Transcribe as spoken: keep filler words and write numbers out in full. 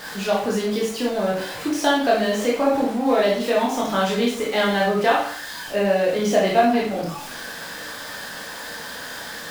Je leur posais une question euh, toute simple comme « c'est quoi pour vous euh, la différence entre un juriste et un avocat ?» euh, et ils ne savaient pas me répondre.